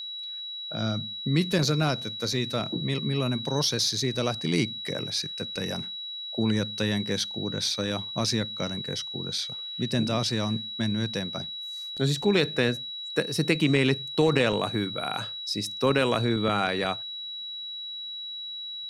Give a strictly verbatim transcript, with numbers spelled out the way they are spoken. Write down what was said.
Miten sä näet, että siitä, millainen prosessi siitä lähti liikkeelle sitten teidän kuljettajien keskuudessa ja asiakkaiden keskuudessa? Miten tämä asia on mennyt eteenpäin? No siis kuljettajien, se teki meille todella hyvää, siis todella hyvää ja